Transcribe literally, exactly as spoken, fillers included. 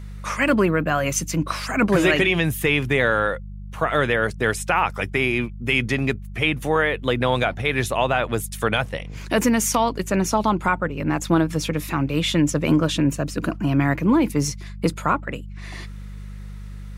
incredibly rebellious. It's incredibly because they like, couldn't even save their or their their stock. Like they they didn't get paid for it. Like no one got paid. Just all that was for nothing. It's an assault. It's an assault on property, and that's one of the sort of foundations of English and subsequently American life is is property.